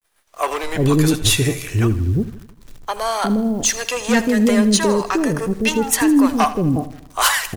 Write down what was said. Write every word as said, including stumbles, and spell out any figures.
아버님이 밖에서 취해 계셨군요? 아마 중학교 이 학년 때였죠? 아까 그 삥 사건. 아, 아,